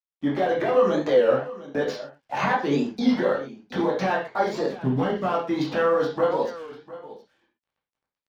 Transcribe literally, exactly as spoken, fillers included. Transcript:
You've got a government there that's happy, eager to attack ISIS, to wipe out these terrorist rebels.